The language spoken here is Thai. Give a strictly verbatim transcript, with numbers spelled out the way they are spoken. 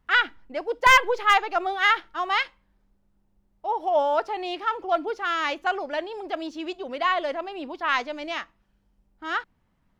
อ่ะเดี๋ยวกูจ้างผู้ชายไปกับมึงอะเอาไหมโอ้โหชะนีข้ามครวญผู้ชายสรุปแล้วนี่มึงจะมีชีวิตอยู่ไม่ได้เลยถ้าไม่มีผู้ชายใช่ไหมเนี่ยฮะ